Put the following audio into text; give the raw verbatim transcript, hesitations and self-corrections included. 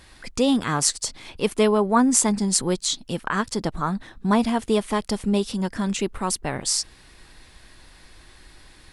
Ding asked if there were one sentence which, if acted upon, might have the effect of making a country prosperous.